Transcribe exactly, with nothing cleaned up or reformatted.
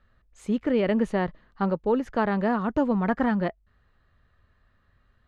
சீக்கிரம் இறங்கு சார், அங்க போலீஸ்காரங்க ஆட்டோவை மடக்குறாங்க.